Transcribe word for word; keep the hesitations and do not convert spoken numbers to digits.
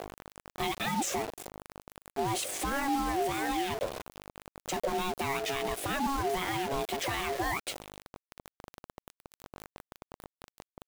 An answer was far more valuable to promote their agenda, far more valuable to try to hurt